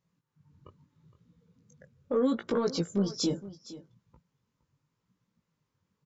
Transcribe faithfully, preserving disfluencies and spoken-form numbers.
ruth против выйти